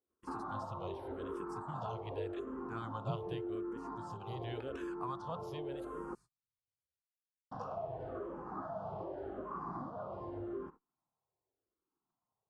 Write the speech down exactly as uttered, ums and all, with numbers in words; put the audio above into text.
Das beste Beispiel, wenn ich jetzt im Nachhinein darüber nachdenke und mich ein bisschen reden höre. Aber trotzdem, wenn ich...